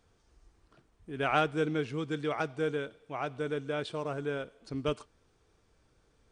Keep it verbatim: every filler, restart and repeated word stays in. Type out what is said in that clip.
إلى عاد المجهود اللي وعدل وعدل اللي أشاره له تنبت